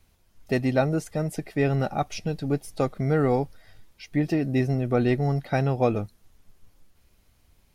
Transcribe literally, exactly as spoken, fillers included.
Der die Landesgrenze querende Abschnitt Wittstock–Mirrow spielte in diesen Überlegungen keine Rolle.